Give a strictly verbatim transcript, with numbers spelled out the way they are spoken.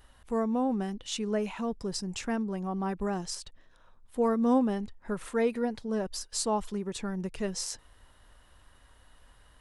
For a moment she lay helpless and trembling on my breast. For a moment her fragrant lips softly returned the kiss.